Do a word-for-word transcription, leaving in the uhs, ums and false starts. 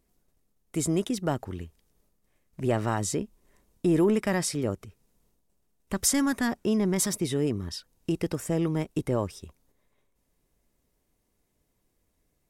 της Νίκης Μπάκουλη. Διαβάζει η Ρούλη Καρασιλιώτη. Τα ψέματα είναι μέσα στη ζωή μας, είτε το θέλουμε είτε όχι.